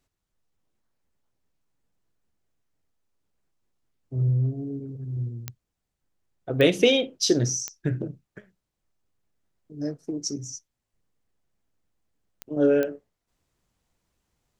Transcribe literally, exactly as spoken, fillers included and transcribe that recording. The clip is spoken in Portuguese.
Hum, é bem fitness. Bem fitness. É.